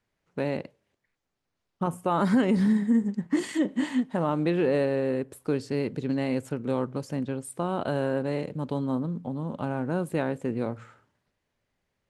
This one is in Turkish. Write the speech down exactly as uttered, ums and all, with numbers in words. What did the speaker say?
ve hasta hemen bir e, psikoloji birimine yatırılıyor Los Angeles'ta, e, ve Madonna Hanım onu ara ara ziyaret ediyor.